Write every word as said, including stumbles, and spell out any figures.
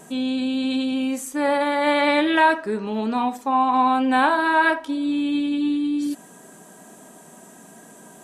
C'est là que mon enfant naquit.